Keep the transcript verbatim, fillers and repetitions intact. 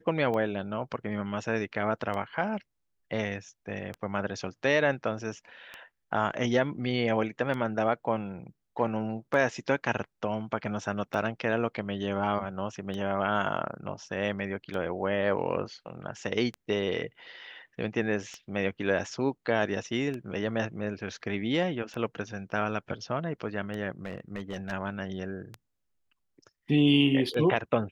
con mi abuela, ¿no? Porque mi mamá se dedicaba a trabajar, este, fue madre soltera, entonces ah, ella, mi abuelita me mandaba con, con un pedacito de cartón para que nos anotaran qué era lo que me llevaba, ¿no? Si me llevaba, no sé, medio kilo de huevos, un aceite, ¿sí me entiendes? Medio kilo de azúcar y así, ella me, me lo escribía y yo se lo presentaba a la persona y pues ya me, lle- me, me llenaban ahí el, Sí, el, el estuvo, cartón.